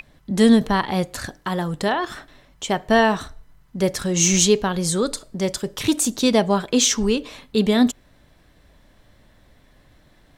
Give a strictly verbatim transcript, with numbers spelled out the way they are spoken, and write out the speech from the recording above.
de ne pas être à la hauteur, tu as peur d'être jugé par les autres, d'être critiqué, d'avoir échoué, eh bien